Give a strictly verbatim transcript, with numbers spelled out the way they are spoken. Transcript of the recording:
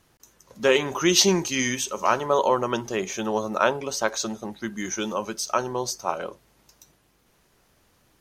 The increasing use of animal ornamentation was an Anglo-Saxon contribution of its animal style.